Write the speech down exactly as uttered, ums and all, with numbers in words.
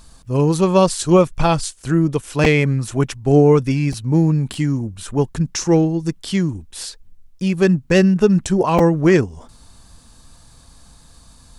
Those of us who have passed through the flames which bore these moon cubes will control the cubes, even bend them to our will.